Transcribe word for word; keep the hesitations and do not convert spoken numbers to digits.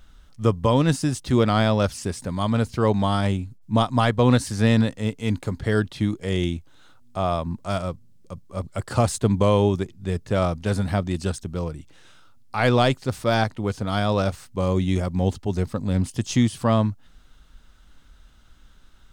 the bonuses to an I L F system, I'm going to throw my, my my bonuses in in compared to a um a a, a custom bow that that uh, doesn't have the adjustability. I like the fact with an I L F bow you have multiple different limbs to choose from.